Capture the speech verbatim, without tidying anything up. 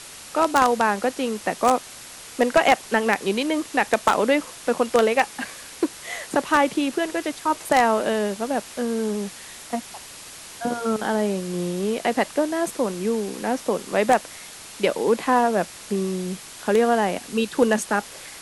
ก็เบาบางก็จริงแต่ก็มันก็แอบหนักๆอยู่นิดนึงหนักกระเป๋าด้วยเป็นคนตัวเล็กอะ สะพายทีเพื่อนก็จะชอบแซวเออก็แบบเออ iPad เอออะไรอย่างนี้ iPad ก็น่าสนอยู่น่าสนไว้แบบเดี๋ยวถ้าแบบมีเขาเรียกว่าอะไรอะมีทุนทรัพย์